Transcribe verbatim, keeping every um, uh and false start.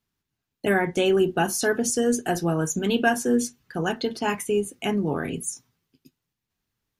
There are daily bus services as well as minibuses, collective taxis and lorries.